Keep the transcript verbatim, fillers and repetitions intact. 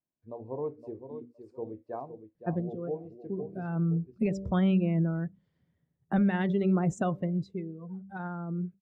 I've enjoyed, um, I guess, playing in or imagining myself into. Um,